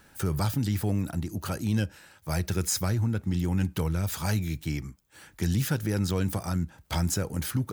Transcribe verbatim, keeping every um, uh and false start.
für Waffenlieferungen an die Ukraine weitere zweihundert Millionen Dollar freigegeben. Geliefert werden sollen vor allem Panzer und Flugabwehr.